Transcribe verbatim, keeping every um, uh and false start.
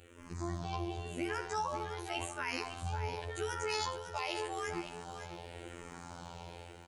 zero two six five two three five four